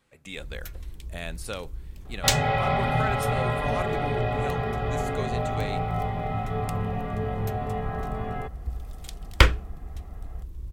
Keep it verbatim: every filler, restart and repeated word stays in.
idea there. And so, you know, a lot more credits though for a lot of people. You know, this goes into a